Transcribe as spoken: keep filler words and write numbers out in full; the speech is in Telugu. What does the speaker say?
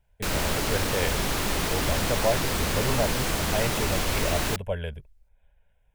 ఎందుకంటే ఓ గంట పాటు కరుణాకు సహాయం చేయడానికి ఆతృతపడలేదు.